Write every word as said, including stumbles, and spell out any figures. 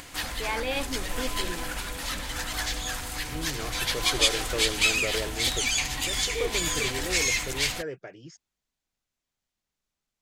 Sociales muchísimo. No se puede jugar en todo el mundo realmente. ¿Qué fue lo increíble de la experiencia de París?